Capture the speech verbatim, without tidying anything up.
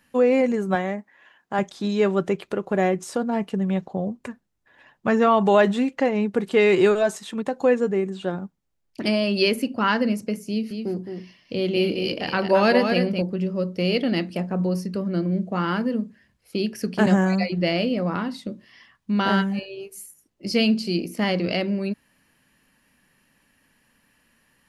eles, né? Aqui eu vou ter que procurar adicionar aqui na minha conta. Mas é uma boa dica, hein? Porque eu assisti muita coisa deles já. É, e esse quadro em específico, ele agora tem um pouco de roteiro, né? Porque acabou se tornando um quadro fixo, que não era a Aham, ideia, eu acho. é. Mas, gente, sério, é muito.